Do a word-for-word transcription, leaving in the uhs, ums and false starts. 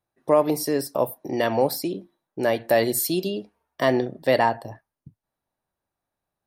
provinces of Namosi, Naitari City, and Verata.